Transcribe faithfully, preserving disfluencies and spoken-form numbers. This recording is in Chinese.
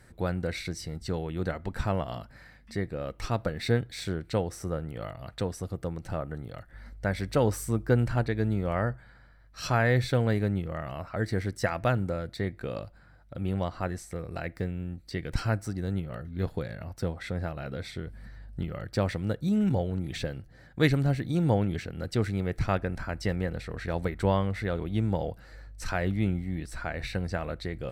关的事情就有点不堪了啊。这个她本身是宙斯的女儿啊，宙斯和德蒙特尔的女儿，但是宙斯跟她这个女儿还生了一个女儿啊，而且是假扮的这个冥王哈迪斯来跟这个他自己的女儿约会，然后最后生下来的是女儿，叫什么呢？阴谋女神。为什么她是阴谋女神呢？就是因为她跟他见面的时候是要伪装，是要有阴谋，才孕育才生下了这个